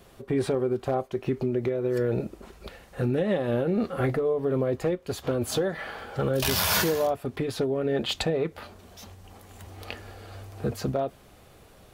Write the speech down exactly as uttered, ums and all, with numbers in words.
piece over the top to keep them together, and and then I go over to my tape dispenser and I just peel off a piece of one inch tape that's about